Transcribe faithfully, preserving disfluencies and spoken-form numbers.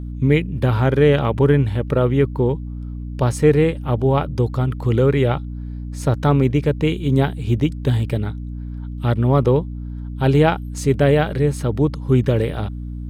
ᱢᱤᱫ ᱰᱟᱦᱟᱨ ᱨᱮ ᱟᱵᱚᱨᱮᱱ ᱦᱮᱯᱨᱟᱣᱤᱭᱟᱹ ᱠᱚ ᱯᱟᱥᱮᱨᱮ ᱟᱵᱚᱣᱟᱜ ᱫᱳᱠᱟᱱ ᱠᱷᱩᱞᱟᱹᱣ ᱨᱮᱭᱟᱜ ᱥᱟᱛᱟᱢ ᱤᱫᱤ ᱠᱟᱛᱮ ᱤᱧᱟᱹᱜ ᱦᱤᱸᱫᱤᱡ ᱛᱟᱦᱮᱸ ᱠᱟᱱᱟ ᱟᱨ ᱱᱚᱶᱟ ᱫᱚ ᱟᱞᱮᱭᱟᱜ ᱥᱮᱫᱟᱭᱟᱜ ᱨᱮ ᱥᱟᱹᱵᱩᱫ ᱦᱩᱭ ᱫᱟᱲᱮᱭᱟᱜᱼᱟ ᱾